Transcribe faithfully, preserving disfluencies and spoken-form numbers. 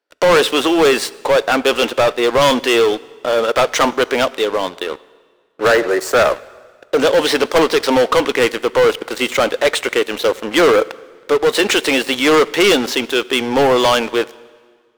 Boris was always quite ambivalent about the Iran deal, uh, about Trump ripping up the Iran deal. Rightly so. And obviously the politics are more complicated for Boris because he's trying to extricate himself from Europe. But what's interesting is the Europeans seem to have been more aligned with